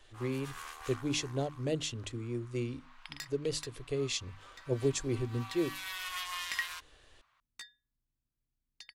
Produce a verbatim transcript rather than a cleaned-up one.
agreed that we should not mention to you the, the mystification of which we had been duped.